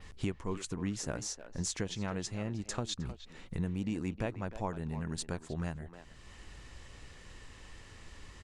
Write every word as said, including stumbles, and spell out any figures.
He approached the recess, and stretching out his hand, he touched me, and immediately begged my pardon in a respectful manner.